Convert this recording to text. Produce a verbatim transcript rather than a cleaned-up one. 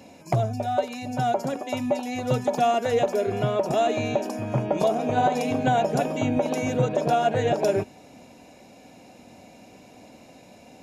महंगाई ना घटी मिली रोजगार अगर ना भाई, महंगाई ना घटी मिली रोजगार अगर